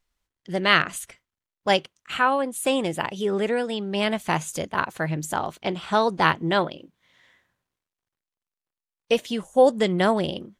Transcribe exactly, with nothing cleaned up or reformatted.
the mask. Like, how insane is that? He literally manifested that for himself and held that knowing. If you hold the knowing,